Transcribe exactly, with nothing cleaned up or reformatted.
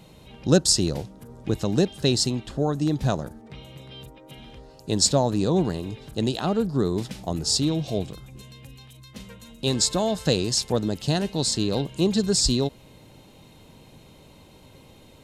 Lip seal with the lip facing toward the impeller. Install the O-ring in the outer groove on the seal holder. Install face for the mechanical seal into the seal.